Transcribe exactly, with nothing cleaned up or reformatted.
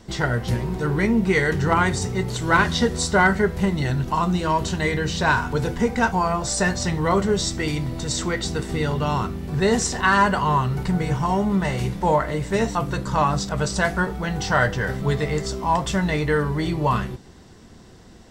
Charging, the ring gear drives its ratchet starter pinion on the alternator shaft, with a pickup coil sensing rotor speed to switch the field on. This add-on can be homemade for a fifth of the cost of a separate wind charger with its alternator rewind.